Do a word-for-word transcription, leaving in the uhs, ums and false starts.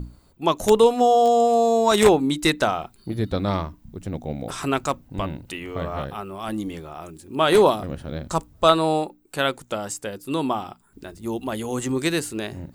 まあ子供はよう見てた見てたなうちの子も花かっぱっていう、うんはいはい、あのアニメがあるんですよ。まあ要は、ね、カッパのキャラクターしたやつのまあなんてよまあ幼児向けですね、